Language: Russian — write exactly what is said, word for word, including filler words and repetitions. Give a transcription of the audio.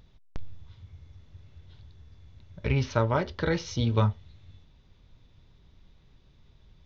Рисовать красиво.